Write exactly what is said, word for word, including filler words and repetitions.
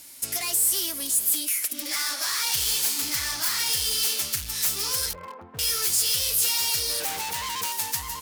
Красивый стих. Наваи, наваи, мудрый учитель.